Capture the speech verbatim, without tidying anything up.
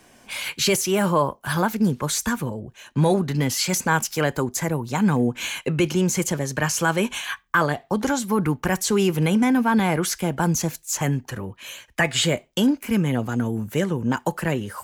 Že s jeho hlavní postavou, mou dnes šestnáctiletou dcerou Janou, bydlím sice ve Zbraslavi, ale od rozvodu pracuji v nejmenované ruské bance v centru, takže inkriminovanou vilu na okraji